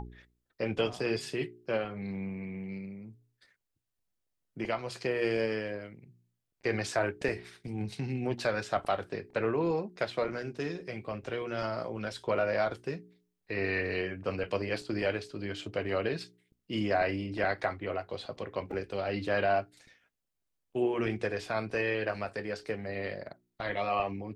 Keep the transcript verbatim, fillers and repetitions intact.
Entonces, sí, em, digamos que, que me salté mucha de esa parte, pero luego casualmente encontré una, una escuela de arte eh, donde podía estudiar estudios superiores y ahí ya cambió la cosa por completo. Ahí ya era puro interesante, eran materias que me agradaban mucho.